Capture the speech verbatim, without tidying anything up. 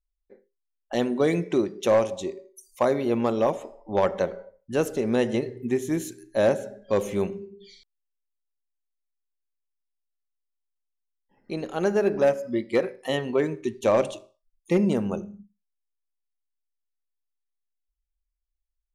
I am going to charge five milliliters of water. Just imagine this is as perfume. In another glass beaker, I am going to charge ten milliliters.